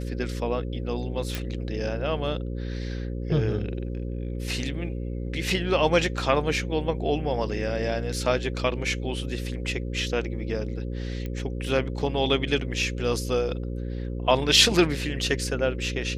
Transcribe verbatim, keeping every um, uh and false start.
Feeder falan inanılmaz filmdi yani ama e, filmin bir filmde amacı karmaşık olmak olmamalı ya. Yani sadece karmaşık olsun diye film çekmişler gibi geldi. Çok güzel bir konu olabilirmiş. Biraz da anlaşılır bir film çekselermiş keşke.